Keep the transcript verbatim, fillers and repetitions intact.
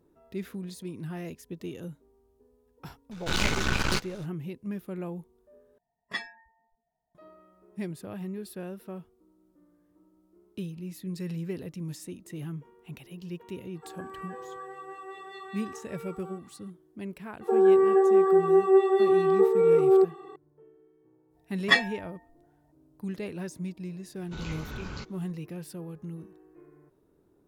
Det fulde svin har jeg ekspederet. Og hvor har jeg ekspederet ham hen med for lov? Jamen, så har han jo sørget for. Eli synes alligevel, at de må se til ham. Han kan da ikke ligge der i et tomt hus. Vils er for beruset, men Karl får Jennert til at gå med, og Eli følger efter. Han ligger heroppe. Guldal har smidt lille Søren på loftet, hvor han ligger og sover den ud.